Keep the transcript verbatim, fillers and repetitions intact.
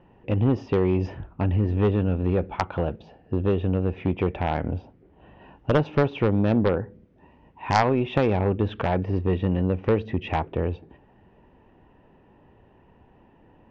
in his series on his vision of the apocalypse, his vision of the future times. Let us first remember how Yeshayahu described his vision in the first two chapters.